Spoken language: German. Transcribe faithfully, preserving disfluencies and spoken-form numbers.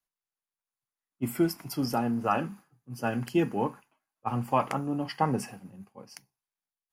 Die Fürsten zu Salm-Salm und Salm-Kyrburg waren fortan nur noch Standesherren in Preußen.